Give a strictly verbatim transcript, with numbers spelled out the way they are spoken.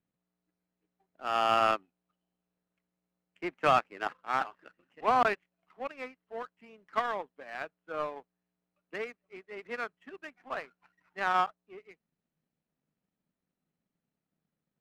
Um, keep talking. Uh, okay. Well, it's twenty-eight fourteen Carlsbad, so they've, they've hit on two big plays. Now, it, it,